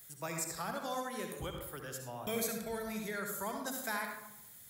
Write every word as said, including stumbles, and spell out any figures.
This bike's kind of already equipped for this mod. Most importantly here, from the fact